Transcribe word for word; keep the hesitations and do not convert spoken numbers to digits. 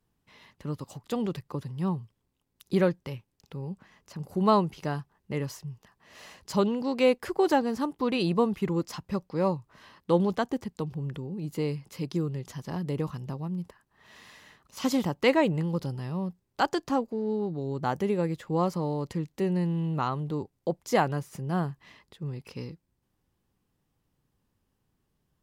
들어서 걱정도 됐거든요. 이럴 때 또 참 고마운 비가 내렸습니다. 전국의 크고 작은 산불이 이번 비로 잡혔고요. 너무 따뜻했던 봄도 이제 제 기온을 찾아 내려간다고 합니다. 사실 다 때가 있는 거잖아요. 따뜻하고 뭐 나들이 가기 좋아서 들뜨는 마음도 없지 않았으나 좀 이렇게